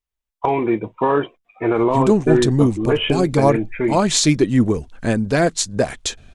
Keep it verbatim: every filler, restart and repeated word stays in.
only the first in a long You don't want to move, but by God, I see that you will, and that's that.